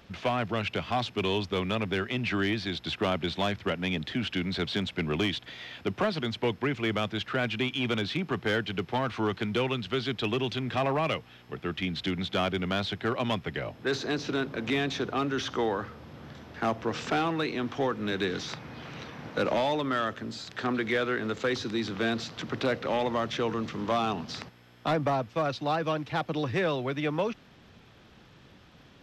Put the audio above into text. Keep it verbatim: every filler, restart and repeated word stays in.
Five rushed to hospitals, though none of their injuries is described as life-threatening, and two students have since been released. The president spoke briefly about this tragedy even as he prepared to depart for a condolence visit to Littleton, Colorado, where thirteen students died in a massacre a month ago. This incident again should underscore how profoundly important it is that all Americans come together in the face of these events to protect all of our children from violence. I'm Bob Fuss, live on Capitol Hill, where the emotion